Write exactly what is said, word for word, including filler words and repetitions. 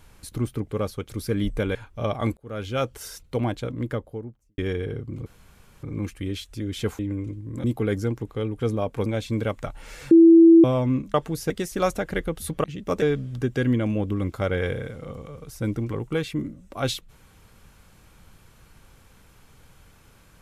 structura Sociruselitele, a încurajat tocmai acea mica corupție. Nu știu, ești șeful, micul exemplu că lucrezi la prozga și în dreapta. A pus chestiile astea, cred că supra și toate determină modul în care uh, se întâmplă lucrurile și aș